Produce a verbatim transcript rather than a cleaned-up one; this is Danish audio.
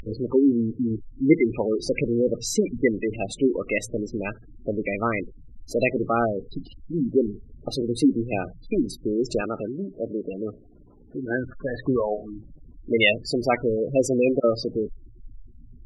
Hvis man går ud i, i midtinforråd, så kan du netop se igennem det her støv og gas, der ligesom er, der ligger i vejen. Så der kan du bare kigge lige igennem, og så kan du se de her helt spæde stjerner, der lige er blevet andet. Det er meget frisk ud over. Men ja, som sagt, havde så nævnt også, at det